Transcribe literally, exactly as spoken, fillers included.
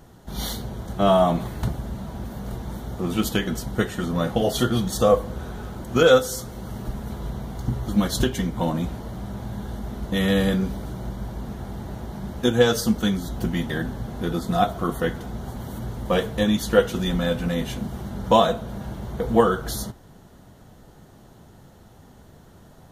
Um, I was just taking some pictures of my holsters and stuff. This is my stitching pony, and it has some things to be here. It is not perfect by any stretch of the imagination, but it works.